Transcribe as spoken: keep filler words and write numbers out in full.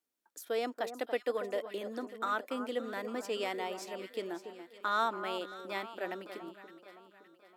സ്വയം കഷ്ടപ്പെട്ടുകൊണ്ട് എന്നും ആർക്കെങ്കിലും നന്മ ചെയ്യാനായി ശ്രമിക്കുന്ന ആ അമ്മയെ ഞാൻ പ്രണമിക്കുന്നു.